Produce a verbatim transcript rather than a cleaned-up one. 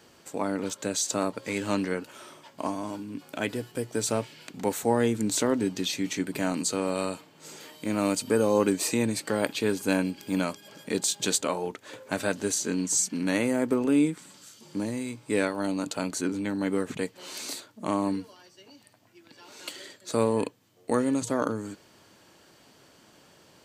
Wireless Desktop eight hundred. Um, I did pick this up before I even started this YouTube account, so, uh, you know, it's a bit old. If you see any scratches, then, you know, it's just old. I've had this since May, I believe. May? Yeah, around that time, because it was near my birthday. Um, so, we're gonna start